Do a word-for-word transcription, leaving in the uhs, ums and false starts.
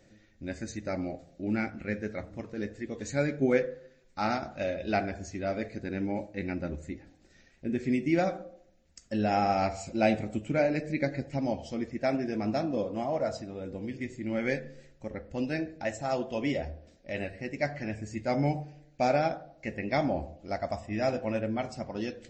necesitamos una red de transporte eléctrico que se adecue a eh, las necesidades que tenemos en Andalucía. En definitiva, las, las infraestructuras eléctricas que estamos solicitando y demandando, no ahora, sino desde el dos mil diecinueve, corresponden a esas autovías energéticas que necesitamos para que tengamos la capacidad de poner en marcha proyectos